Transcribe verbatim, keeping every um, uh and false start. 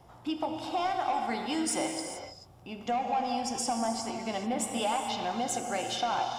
People can overuse it. You don't want to use it so much that you're going to miss the action or miss a great shot.